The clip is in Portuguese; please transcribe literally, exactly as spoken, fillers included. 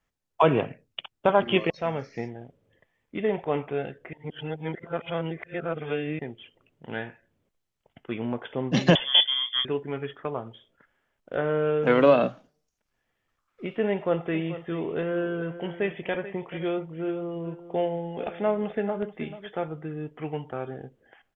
Olha, estava aqui a pensar uma cena e dei-me conta que isto não tínhamos ficado falando nisso há adolescentes, não é? Foi uma questão de dias da última vez que falámos. É Ahm, verdade. e tendo em conta isso, ah, comecei a ficar assim curioso com. Afinal, não sei nada de ti. Gostava de perguntar.